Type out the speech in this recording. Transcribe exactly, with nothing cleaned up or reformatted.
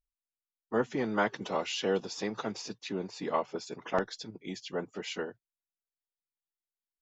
Murphy and Mackintosh share the same constituency office in Clarkston, East Renfrewshire.